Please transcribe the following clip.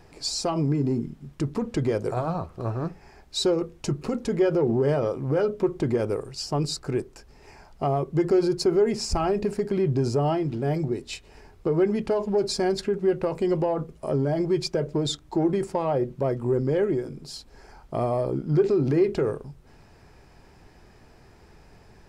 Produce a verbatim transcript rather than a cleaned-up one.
some meaning to put together. Ah, uh-huh. So to put together well, well put together, Sanskrit, uh, because it's a very scientifically designed language. But when we talk about Sanskrit, we are talking about a language that was codified by grammarians a uh, little later.